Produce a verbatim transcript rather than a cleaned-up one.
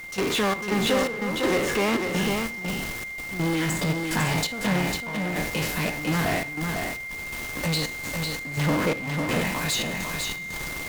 Teacher, teacher, it scared me. And asked me if I had children, or if I mother, mother. There's just, there's just no way, no way that question, that question.